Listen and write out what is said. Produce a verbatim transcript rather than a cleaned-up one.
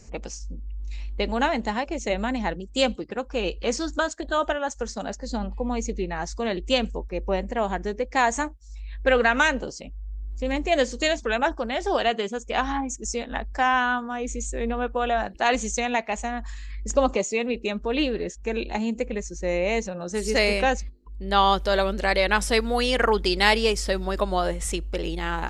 que pues tengo una ventaja que sé manejar mi tiempo y creo que eso es más que todo para las personas que son como disciplinadas con el tiempo, que pueden trabajar desde casa programándose. ¿Sí me entiendes? ¿Tú tienes problemas con eso o eres de esas que, ay, es que estoy en la cama y si estoy no me puedo levantar y si estoy en la casa es como que estoy en mi tiempo libre? Es que hay gente que le sucede eso, no sé si sí. es tu caso. No, todo lo contrario, no, soy muy rutinaria y soy muy como disciplinada.